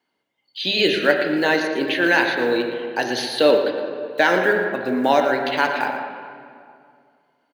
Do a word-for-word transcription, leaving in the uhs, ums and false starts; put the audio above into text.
He is recognized internationally as a Soke, founder of the modern cap hat.